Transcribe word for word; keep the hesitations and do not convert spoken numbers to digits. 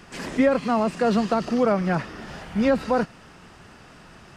экспертного, скажем так, уровня. Не спорт...